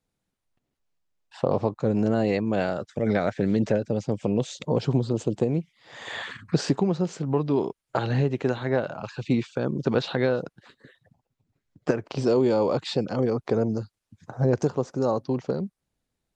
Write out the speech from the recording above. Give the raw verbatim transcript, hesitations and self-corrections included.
فافكر ان انا يا اما اتفرج لي على فيلمين ثلاثه مثلا في النص، او اشوف مسلسل تاني. بس يكون مسلسل برضو على هادي كده، حاجه على خفيف، فاهم؟ ما تبقاش حاجه تركيز قوي او اكشن قوي او الكلام ده، حاجه تخلص كده على طول، فاهم؟